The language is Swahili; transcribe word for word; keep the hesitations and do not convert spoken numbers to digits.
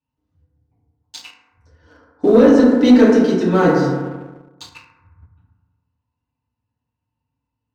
Huwezi kupika tikiti maji.